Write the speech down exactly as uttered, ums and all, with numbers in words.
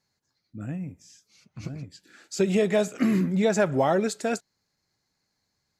Nice, nice. So yeah, guys, you guys have wireless tests?